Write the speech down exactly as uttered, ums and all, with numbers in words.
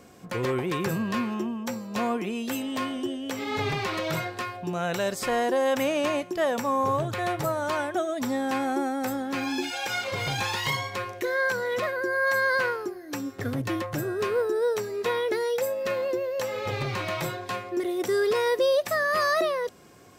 പൊഴിയും മൊഴിയിൽ മലർസരമേറ്റ മോഹമാണു ഞാൻ കൊതി പൂണ്ടണയും മൃദുല വികാര